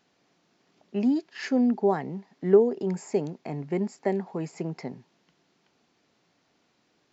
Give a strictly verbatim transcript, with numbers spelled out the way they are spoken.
Lee Choon Guan Low Ing Sing and Vincent Hoisington